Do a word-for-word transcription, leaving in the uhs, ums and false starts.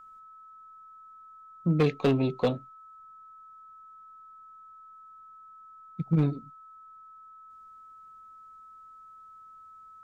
बिल्कुल बिल्कुल। हम्म।